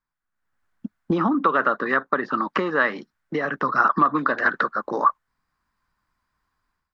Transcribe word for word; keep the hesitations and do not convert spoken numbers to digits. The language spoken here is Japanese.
日本とかだとやっぱりその経済であるとか、まあ、文化であるとかこう